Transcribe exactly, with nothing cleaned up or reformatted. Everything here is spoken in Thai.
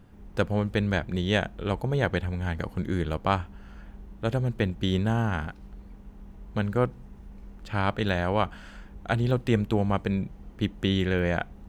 แต่พอมันเป็นแบบนี้อ่ะเราก็ไม่อยากไปทำงานกับคนอื่นแล้วป่ะแล้วถ้ามันเป็นปีหน้ามันก็ช้าไปแล้วอ่ะอันนี้เราเตรียมตัวมาเป็นปีๆเลยอ่ะ